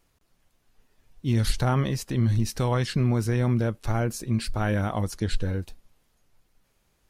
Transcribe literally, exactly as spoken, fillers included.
Ihr Stamm ist im Historischen Museum der Pfalz in Speyer ausgestellt.